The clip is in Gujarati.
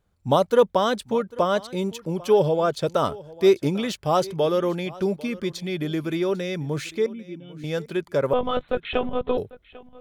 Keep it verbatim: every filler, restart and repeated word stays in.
માત્ર પાંચ ફૂટ પાંચ ઇંચ ઊંચો હોવા છતાં, તે ઇંગ્લિશ ફાસ્ટ બોલરોની ટૂંકી પિચની ડિલિવરીઓને મુશ્કેલીથી નિયંત્રિત કરવામાં સક્ષમ હતો.